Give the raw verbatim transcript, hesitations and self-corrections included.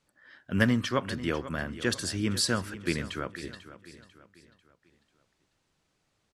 and then interrupted the old man just as he himself had been interrupted.